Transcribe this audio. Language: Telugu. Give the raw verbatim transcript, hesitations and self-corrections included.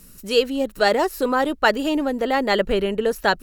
జేవియర్ ద్వారా సుమారు పదిహేను వందల నలభై రెండులో స్థాపించిన